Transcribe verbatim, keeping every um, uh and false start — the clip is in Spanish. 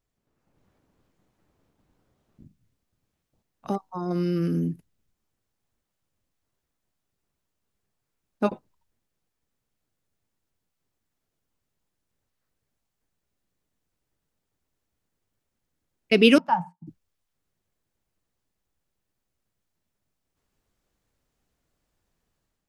Um, no, ¿de virutas?